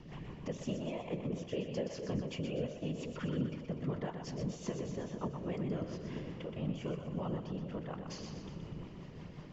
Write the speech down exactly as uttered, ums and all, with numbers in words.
The senior administrators continuously screened the products and services of vendors to ensure quality products.